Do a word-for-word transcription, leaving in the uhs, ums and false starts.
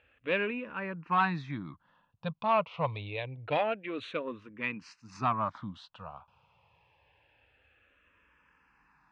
Verily I advise you, depart from me, and guard yourselves against Zarathustra.